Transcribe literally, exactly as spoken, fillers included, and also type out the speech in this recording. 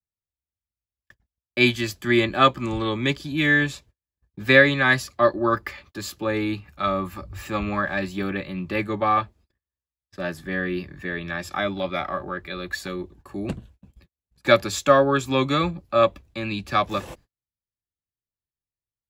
Ages three and up in the little Mickey ears. Very nice artwork display of Fillmore as Yoda in Dagobah. So that's very, very nice. I love that artwork. It looks so cool. It's got the Star Wars logo up in the top left